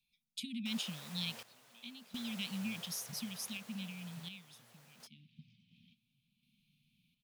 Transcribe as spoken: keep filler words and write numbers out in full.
two-dimensional, like any color that you want, just sort of slapping it on in layers if you want to.